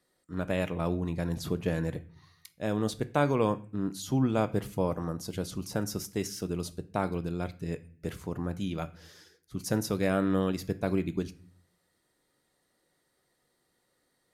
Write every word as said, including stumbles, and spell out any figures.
una perla unica nel suo genere. È uno spettacolo mh, sulla performance, cioè sul senso stesso dello spettacolo, dell'arte performativa, sul senso che hanno gli spettacoli di quel